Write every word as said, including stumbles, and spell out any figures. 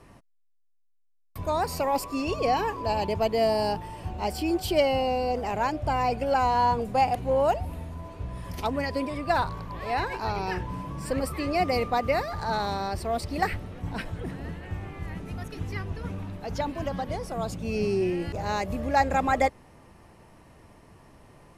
Of course, Swarovski ya, daripada uh, cincin, rantai, gelang, beg pun. Kamu nak tunjuk juga ya. Uh, semestinya daripada uh, Swarovski lah. Tengok sikit jam tu. Jam pun daripada Swarovski. Uh, di bulan Ramadan